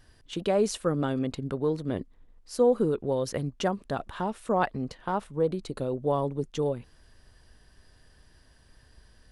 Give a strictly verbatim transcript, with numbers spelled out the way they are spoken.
She gazed for a moment in bewilderment, saw who it was, and jumped up, half frightened, half ready to go wild with joy.